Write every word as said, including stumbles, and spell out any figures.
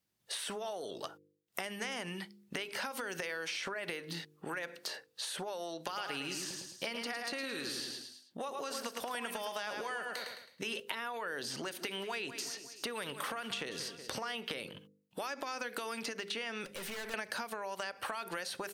swole. And then they cover their shredded, ripped, swole bodies in tattoos. What was the point of all that work? The hours lifting weights, doing crunches, planking. Why bother going to the gym if you're going to cover all that progress with